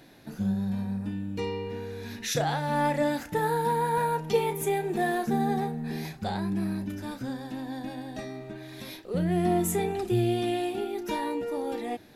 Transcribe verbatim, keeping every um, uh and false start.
Шарықтап кетсем дағы қанат қағып өзіңдей